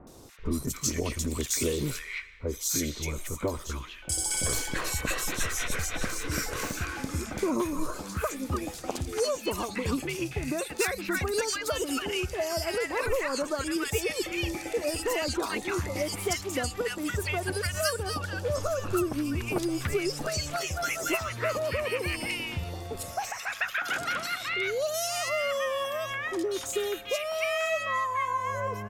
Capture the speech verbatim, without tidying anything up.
Who did you want me to slay? I seem to have forgotten. Oh, you got me! That's right, for my lunch money! And I don't have a lot of money, you see! And so I got except enough for me to spread the soda! Please, please, please, please, please! Looks so good!